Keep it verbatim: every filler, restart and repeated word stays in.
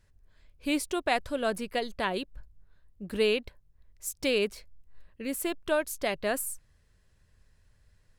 Histopathological type, grade, stage, receptor status.